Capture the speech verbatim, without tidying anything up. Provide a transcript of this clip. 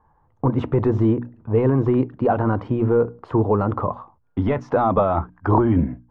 Und ich bitte Sie, wählen Sie die Alternative zu Roland Koch. Jetzt aber grün.